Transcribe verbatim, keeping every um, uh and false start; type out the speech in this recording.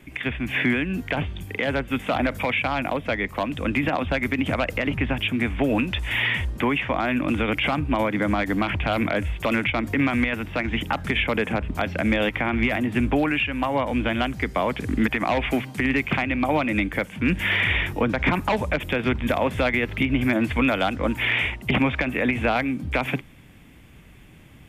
Griffen fühlen, dass er dazu zu einer pauschalen Aussage kommt. Und diese Aussage bin ich aber ehrlich gesagt schon gewohnt, durch vor allem unsere Trump-Mauer, die wir mal gemacht haben, als Donald Trump immer mehr sozusagen sich abgeschottet hat als Amerika, haben wir eine symbolische Mauer um sein Land gebaut, mit dem Aufruf, bilde keine Mauern in den Köpfen. Und da kam auch öfter so diese Aussage, jetzt gehe ich nicht mehr ins Wunderland. Und ich muss ganz ehrlich sagen, dafür